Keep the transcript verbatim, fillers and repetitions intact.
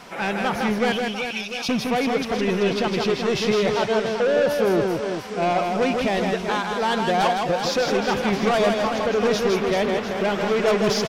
And Matthew Redden, two favourites coming into the championship this year, had an awful uh, weekend at Landau, but certainly Matthew Graham much better this weekend. Round Guido was